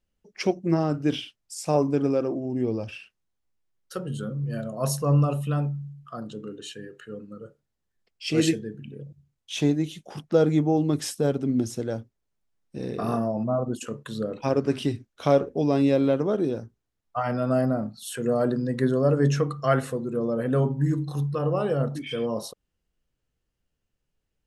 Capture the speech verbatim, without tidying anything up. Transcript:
çok nadir saldırılara uğruyorlar. Tabii canım. Yani aslanlar falan anca böyle şey yapıyor onları. Baş Şeyde, edebiliyor. şeydeki kurtlar gibi olmak isterdim mesela. Ee, Aa, onlar da çok güzel. Kardaki kar olan yerler var ya. Aynen aynen. Sürü halinde geziyorlar ve çok alfa duruyorlar. Hele o büyük kurtlar var ya artık Üf. devasa.